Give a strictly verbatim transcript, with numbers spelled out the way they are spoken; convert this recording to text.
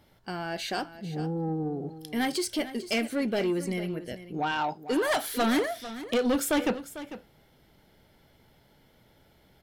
uh, shop. Ooh. And I just kept, I just everybody kept, was knitting was with knitting it. Wow. Wow. Isn't that fun? Isn't that fun? It looks like it a, looks like a